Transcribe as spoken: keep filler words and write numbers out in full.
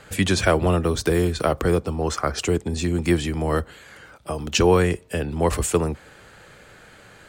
If you just have one of those days, I pray that the Most High strengthens you and gives you more um, joy and more fulfilling.